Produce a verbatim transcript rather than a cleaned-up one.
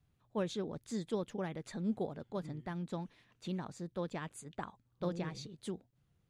或者是我制作出来的成果的过程当中，请老师多加指导，多加协助。